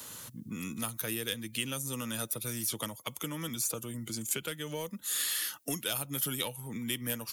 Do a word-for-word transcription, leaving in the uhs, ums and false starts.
nach dem Karriereende gehen lassen, sondern er hat tatsächlich sogar noch abgenommen, ist dadurch ein bisschen fitter geworden. Und er hat natürlich auch nebenher noch